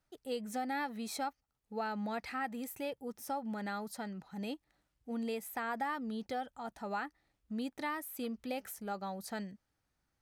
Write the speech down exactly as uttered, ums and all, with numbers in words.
एकजना बिसप वा मठाधीशले उत्सव मनाउँछन् भने उनले सादा मिटर अथवा मित्रा सिम्प्लेक्स लगाउँछन्।